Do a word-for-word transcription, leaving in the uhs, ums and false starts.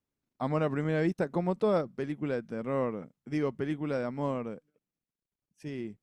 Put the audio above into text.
Amor a primera vista, como toda película de terror, digo, película de amor, sí.